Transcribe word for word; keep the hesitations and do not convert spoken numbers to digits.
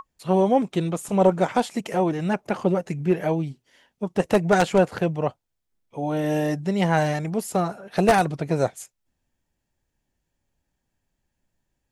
هو ممكن، بس ما رجحهاش ليك قوي لانها بتاخد وقت كبير قوي، وبتحتاج بقى شويه خبره، والدنيا ه- يعني بص، خليها على البوتاجاز احسن.